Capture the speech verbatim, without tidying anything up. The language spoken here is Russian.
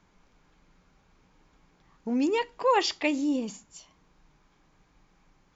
у меня кошка есть